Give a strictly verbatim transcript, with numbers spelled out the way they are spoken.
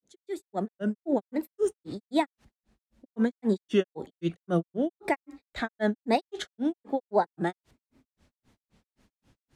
就像我们我们自己一样，我们向你却与他们无干，他们没宠过我们。